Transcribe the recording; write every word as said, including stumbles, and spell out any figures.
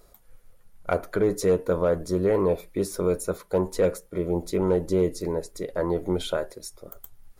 Открытие этого отделения вписывается в контекст превентивной деятельности, а не вмешательства.